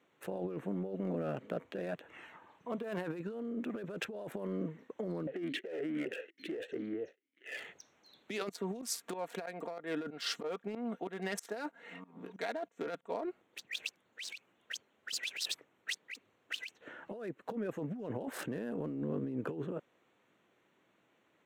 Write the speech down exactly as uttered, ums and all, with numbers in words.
Vogel von morgen oder das dort. Und dann habe ich so ein Repertoire von um und hier. Bei uns zu Hus, da fliegen gerade die Schwölken oder Nester. Geht das? Wird das gehen? Oh, ich komme ja vom Bauernhof, ne? Und mein großer